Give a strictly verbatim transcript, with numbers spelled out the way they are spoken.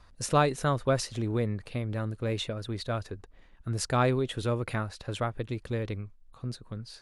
A slight southwesterly wind came down the glacier as we started, and the sky, which was overcast, has rapidly cleared in consequence.